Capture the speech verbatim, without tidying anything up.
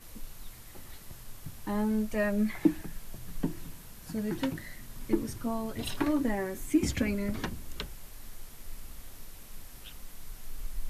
and um, so they took, it was called, it's called a sea strainer.